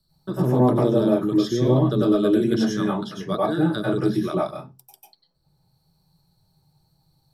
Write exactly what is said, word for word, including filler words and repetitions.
Forma part de la col·lecció de la Liga Nacional Eslovaca a Bratislava.